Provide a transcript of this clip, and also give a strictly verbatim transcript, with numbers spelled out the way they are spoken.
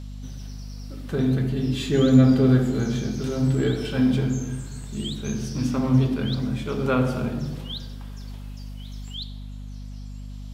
tej takiej siły natury, która się prezentuje wszędzie i to jest niesamowite, jak ona się odwraca.